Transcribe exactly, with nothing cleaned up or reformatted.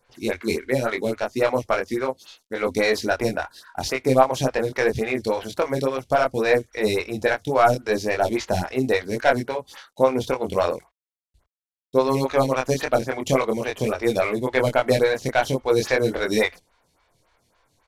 y el cliente, ¿bien? Al igual que hacíamos parecido en lo que es la tienda. Así que vamos a tener que definir todos estos métodos para poder eh, interactuar desde la vista index del carrito con nuestro controlador. Todo lo que vamos a hacer se parece mucho a lo que hemos hecho en la tienda. Lo único que va a cambiar en este caso puede ser el redirect.